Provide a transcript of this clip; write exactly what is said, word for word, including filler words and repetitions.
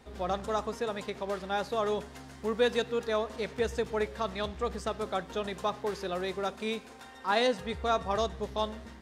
প্ৰদান কৰা হৈছিল আমি সেই খবৰ জনাই আছো আৰু পূৰ্বে যেহেতু তেওঁ এপিএসসি পৰীক্ষা নিয়ন্ত্ৰক হিচাপে কাৰ্যনিৰ্বাহ কৰিছিল আৰু এইগৰাকী আইএএছ বিষয়া ভাৰত ভূষণ